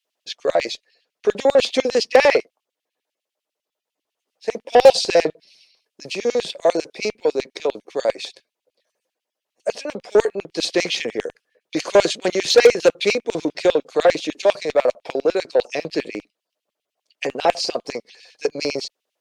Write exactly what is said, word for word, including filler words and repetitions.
Christ perdures to this day. Saint Paul said, the Jews are the people that killed Christ. That's an important distinction here, because when you say the people who killed Christ, you're talking about a political entity and not something that means